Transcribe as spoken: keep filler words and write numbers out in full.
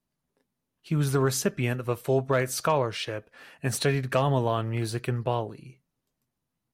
He was the recipient of a Fulbright Scholarship and studied gamelan music in Bali.